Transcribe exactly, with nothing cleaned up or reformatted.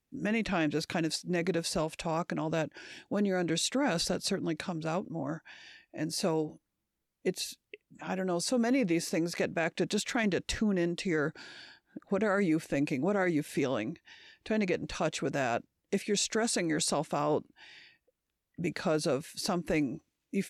many times as kind of negative self-talk and all that. When you're under stress, that certainly comes out more. And so it's, I don't know, so many of these things get back to just trying to tune into your, what are you thinking? What are you feeling? Trying to get in touch with that. If you're stressing yourself out because of something, you,